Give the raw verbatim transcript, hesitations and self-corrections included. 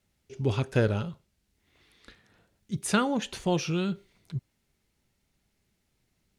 bohatera i całość tworzy